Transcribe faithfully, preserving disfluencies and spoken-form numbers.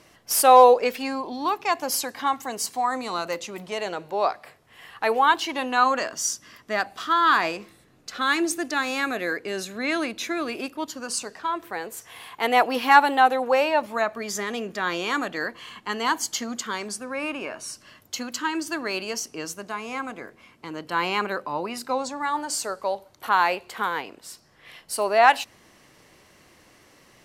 So if you look at the circumference formula that you would get in a book, I want you to notice that pi times the diameter is really truly equal to the circumference, and that we have another way of representing diameter, and that's two times the radius. two times the radius is the diameter, and the diameter always goes around the circle pi times. So that